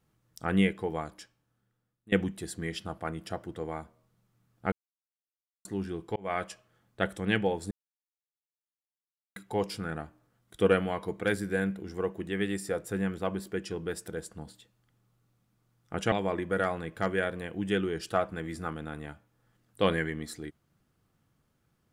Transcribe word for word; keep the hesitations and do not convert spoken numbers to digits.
A nie kováč. Nebuďte smiešná, pani Čaputová. Ak slúžil kováč, tak to nebol vznik Kočnera, ktorému ako prezident už v roku deväťdesiatsedem zabezpečil beztrestnosť. A hlava liberálnej kaviárne udeľuje štátne vyznamenania. To nevymyslí.